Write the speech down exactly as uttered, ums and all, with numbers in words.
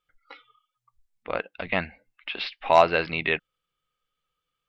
But again, just pause as needed.